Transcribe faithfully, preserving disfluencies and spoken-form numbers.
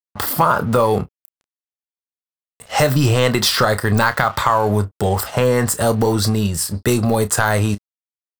Font, though, heavy-handed striker, knockout power with both hands, elbows, knees. Big Muay Thai. He